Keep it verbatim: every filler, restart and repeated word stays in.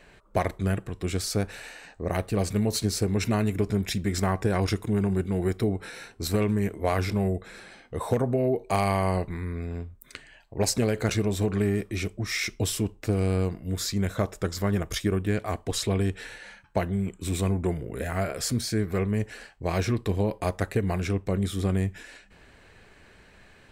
partner, protože se vrátila z nemocnice. Možná někdo ten příběh znáte, já ho řeknu jenom jednou větou, s velmi vážnou chorobou a vlastně lékaři rozhodli, že už osud musí nechat takzvaně na přírodě a poslali paní Zuzanu domů. Já jsem si velmi vážil toho a také manžel paní Zuzany